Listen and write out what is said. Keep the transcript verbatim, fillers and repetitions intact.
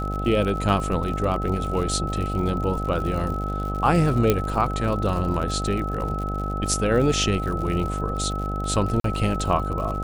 he added confidently, dropping his voice and taking them both by the arm. "I have made a cocktail down in my stateroom. It's there in the shaker waiting for us. Something I can't talk about.